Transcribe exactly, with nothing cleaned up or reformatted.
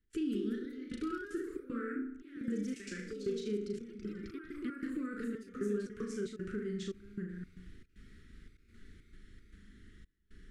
theme, both the core and the district which it defended, and the core commander was also a provincial governor.